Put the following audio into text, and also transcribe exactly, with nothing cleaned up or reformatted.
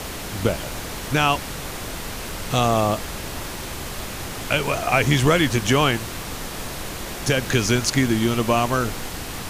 bad. Now, uh, I, I, he's ready to join Ted Kaczynski, the Unabomber,